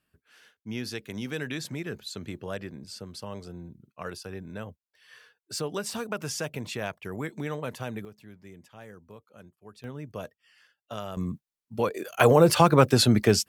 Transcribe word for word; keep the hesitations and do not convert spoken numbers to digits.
music, and you've introduced me to some people I didn't, some songs and artists I didn't know. So let's talk about the second chapter. We we don't have time to go through the entire book, unfortunately, but um, boy, I want to talk about this one because